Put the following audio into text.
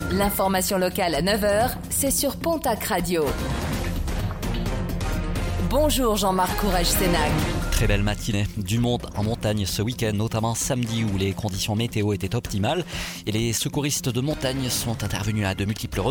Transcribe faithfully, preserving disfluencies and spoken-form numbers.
L'information locale à neuf heures, c'est sur Pontac Radio. Bonjour Jean-Marc Courage-Sénac. Très belle matinée. Du monde en montagne ce week-end, notamment samedi où les conditions météo étaient optimales et les secouristes de montagne sont intervenus à de multiples reprises.